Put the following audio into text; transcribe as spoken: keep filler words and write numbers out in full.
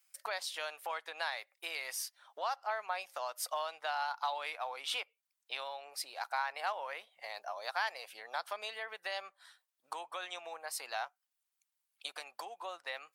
question for tonight is, what are my thoughts on the Aoi-Aoi ship? Yung si Akane Aoi and Aoi Akane. If you're not familiar with them, Google nyo muna sila. You can Google them